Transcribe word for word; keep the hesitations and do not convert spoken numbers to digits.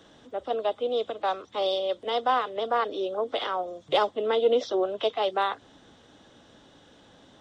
แล้วเพิ่นก็ที่นี่เพิ่นก็ให้ในบ้านในบ้านเองลงไปเอาไปเอาขึ้นมาอยู่ในศูนย์ใกล้ๆบ้าน